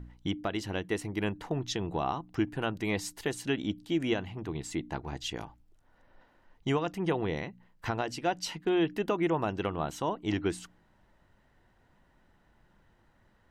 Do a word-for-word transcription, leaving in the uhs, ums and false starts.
이빨이 자랄 때 생기는 통증과 불편함 등의 스트레스를 잊기 위한 행동일 수 있다고 하지요. 이와 같은 경우에 강아지가 책을 뜯어기로 만들어 놔서 읽을 수